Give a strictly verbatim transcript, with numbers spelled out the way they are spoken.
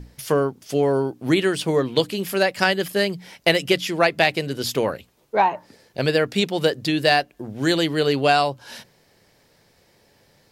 for for readers who are looking for that kind of thing, and it gets you right back into the story. Right. I mean, there are people that do that really, really well.